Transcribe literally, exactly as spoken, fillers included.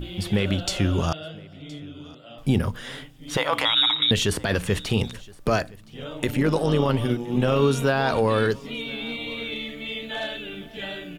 is maybe to, uh, you know, say, okay, it's just by the fifteenth. But if you're the only one who knows that, or